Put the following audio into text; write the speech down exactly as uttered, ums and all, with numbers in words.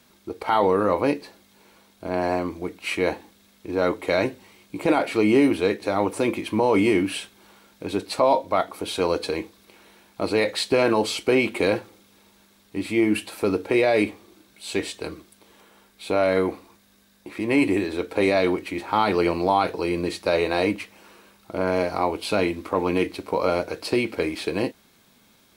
the power of it, um, which uh, is okay. You can actually use it, I would think it's more use as a talkback facility, as the external speaker is used for the P A system. So if you need it as a P A, which is highly unlikely in this day and age, uh, I would say you probably need to put a, a T-piece in it.